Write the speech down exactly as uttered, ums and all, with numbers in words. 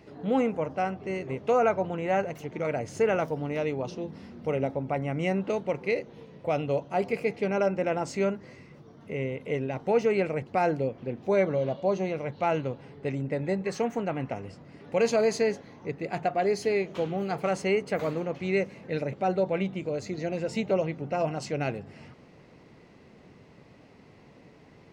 muy importante de toda la comunidad. Yo quiero agradecer a la comunidad de Iguazú por el acompañamiento, porque cuando hay que gestionar ante la nación, eh, el apoyo y el respaldo del pueblo, el apoyo y el respaldo del intendente son fundamentales. Por eso a veces este, hasta parece como una frase hecha cuando uno pide el respaldo político, es decir, yo necesito a los diputados nacionales.